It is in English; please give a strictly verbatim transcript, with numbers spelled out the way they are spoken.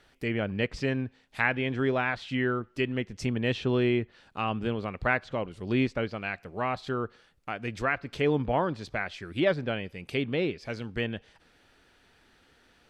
Davion Nixon had the injury last year, didn't make the team initially, um, then was on the practice squad, was released. Now he's on the active roster. Uh, they drafted Kalen Barnes this past year. He hasn't done anything. Cade Mays hasn't been